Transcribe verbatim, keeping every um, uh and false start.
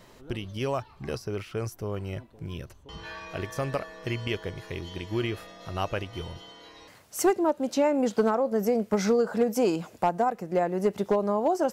Предела для совершенствования нет. Александр Ребека, Михаил Григорьев, Анапа, регион. Сегодня мы отмечаем Международный день пожилых людей. Подарки для людей преклонного возраста